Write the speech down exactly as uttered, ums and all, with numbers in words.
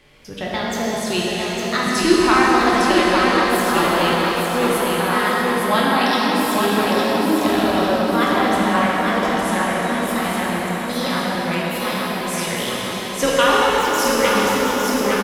which I found so sweet. As two powerful and two violent one by each one by each so Black Lives Matter, Black Lives Matter, Black Lives Matter, be on the right side of history. So I